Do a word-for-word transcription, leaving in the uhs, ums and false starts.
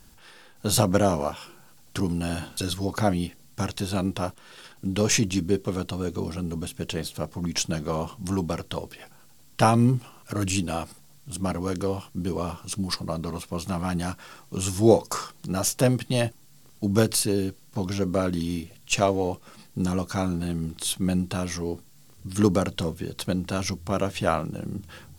zabrała trumnę ze zwłokami partyzanta do siedziby Powiatowego Urzędu Bezpieczeństwa Publicznego w Lubartowie. Tam rodzina zmarłego była zmuszona do rozpoznawania zwłok. Następnie ubecy pogrzebali ciało na lokalnym cmentarzu w Lubartowie, cmentarzu parafialnym,